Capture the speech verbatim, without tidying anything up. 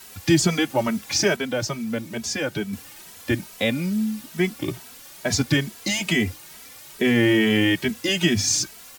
Det er sådan lidt, hvor man ser den der sådan, man, man ser den, den anden vinkel. Altså den ikke, øh, den ikke